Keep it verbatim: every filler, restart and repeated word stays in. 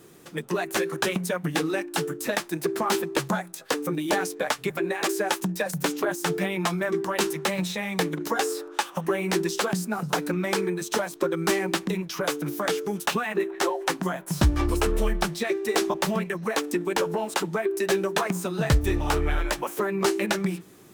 Neglect, segregate, temper your elect to protect and to profit direct from the aspect given access to test the stress and pain. My membrane to gain shame and depress. A reign in distress, not like a man in distress, but a man with interest and fresh roots planted, no regrets. What's the point projected? My point erected with the wrongs corrected and the right selected. My friend, my enemy.